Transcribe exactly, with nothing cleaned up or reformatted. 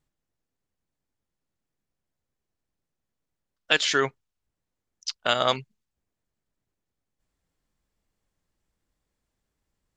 That's true. Um,